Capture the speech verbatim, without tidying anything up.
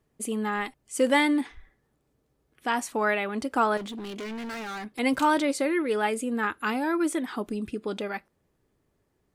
seen that. So then, fast forward, I went to college, majoring in I R. And in college, I started realizing that I R wasn't helping people direct